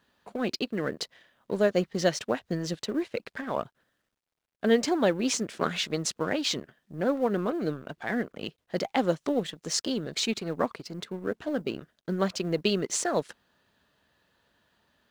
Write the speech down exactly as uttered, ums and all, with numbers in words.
quite ignorant, although they possessed weapons of terrific power. And until my recent flash of inspiration, no one among them, apparently, had ever thought of the scheme of shooting a rocket into a repeller beam and letting the beam itself